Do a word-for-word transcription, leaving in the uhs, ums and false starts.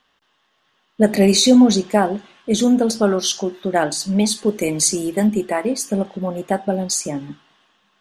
La tradició musical és un dels valors culturals més potents i identitaris de la Comunitat Valenciana.